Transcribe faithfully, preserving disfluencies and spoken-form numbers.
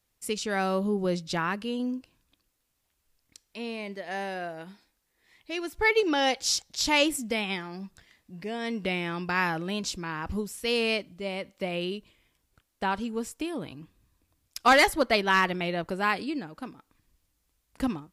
six-year-old who was jogging. And uh, he was pretty much chased down, gunned down by a lynch mob who said that they thought he was stealing. Or that's what they lied and made up. Because I, you know, come on. Come on.